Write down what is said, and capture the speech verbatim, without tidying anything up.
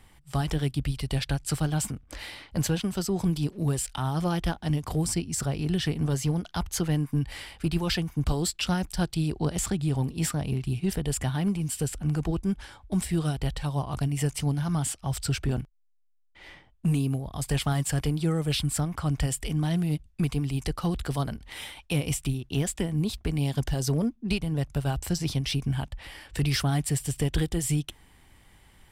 weitere Gebiete der Stadt zu verlassen. Inzwischen versuchen die U S A weiter, eine große israelische Invasion abzuwenden. Wie die Washington Post schreibt, hat die U S-Regierung Israel die Hilfe des Geheimdienstes angeboten, um Führer der Terrororganisation Hamas aufzuspüren. Nemo aus der Schweiz hat den Eurovision Song Contest in Malmö mit dem Lied The Code gewonnen. Er ist die erste nicht-binäre Person, die den Wettbewerb für sich entschieden hat. Für die Schweiz ist es der dritte Sieg